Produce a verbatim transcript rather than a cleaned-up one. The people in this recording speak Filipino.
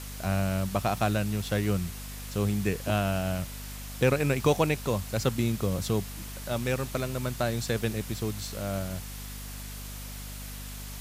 Uh, baka akala nyo siya yun. So, hindi. Uh, pero ano, i-connect ko, sasabihin ko. So, uh, meron pa lang naman tayong seven episodes uh,